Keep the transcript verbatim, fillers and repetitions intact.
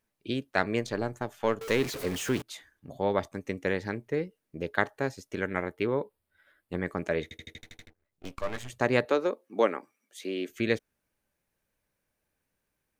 Y también se lanza Four Tales en Switch, un juego bastante interesante de cartas, estilo narrativo, ya me contaréis. Y con eso estaría todo. Bueno, si Phil